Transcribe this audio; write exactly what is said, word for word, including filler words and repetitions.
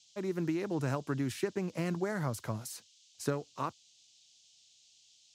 might even be able to help reduce shipping and warehouse costs. So opt